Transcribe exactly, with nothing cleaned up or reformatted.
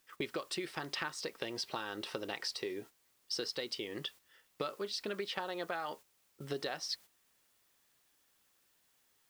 We've got two fantastic things planned for the next two, so stay tuned. But we're just going to be chatting about the desk